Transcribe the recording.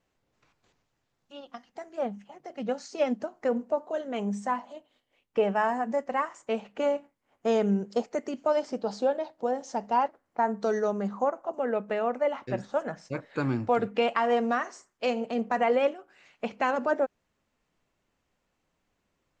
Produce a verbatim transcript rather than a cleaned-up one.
Y a mí también, fíjate que yo siento que un poco el mensaje que va detrás es que em, este tipo de situaciones pueden sacar tanto lo mejor como lo peor de las personas, Exactamente. porque además en, en paralelo estaba, bueno,